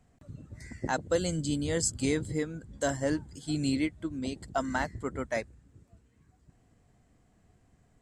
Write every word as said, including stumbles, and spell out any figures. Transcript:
Apple engineers gave him the help he needed to make a Mac prototype.